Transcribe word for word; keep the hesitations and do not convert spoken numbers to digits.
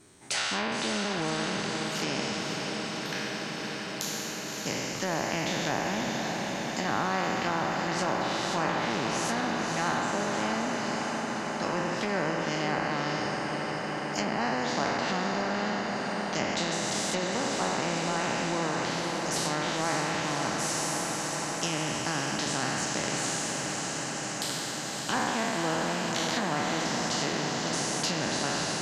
Tired in the world thing. The introvert and I got results quite pretty some not within, but with fear within outline. And others like hunger that just they look like they might work as far as writing points in um, design space. I kept looking, kind of like this one too, just too much left.